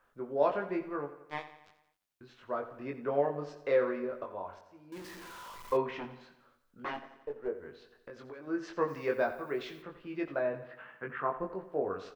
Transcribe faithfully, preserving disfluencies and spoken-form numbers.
The water vapor is derived from the enormous area of our seas, oceans, lakes, and rivers, as well as from the evaporation from heated land and tropical forests